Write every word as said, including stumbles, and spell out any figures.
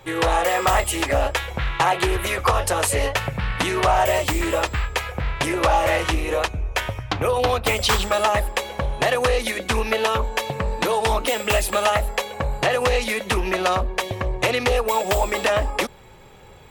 You are the mighty God. I give you courtesy. You are the hero. You are the hero. No one can change my life. Not the way you do me, Lord. No one can bless my life. Not the way you do me, Lord. Any man won't hold me down. You